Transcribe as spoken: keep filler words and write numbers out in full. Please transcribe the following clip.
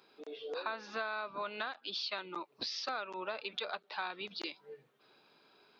Hazabona ishyano usarura ibyo atabibye